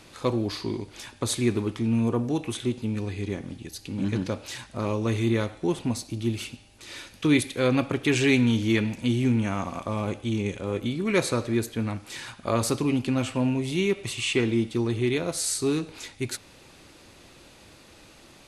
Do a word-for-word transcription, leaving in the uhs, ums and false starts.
хорошую последовательную работу с летними лагерями детскими. Mm-hmm. Это э, лагеря «Космос» и «Дельфин». То есть э, на протяжении июня э, и э, июля, соответственно, э, сотрудники нашего музея посещали эти лагеря с экскурсиями.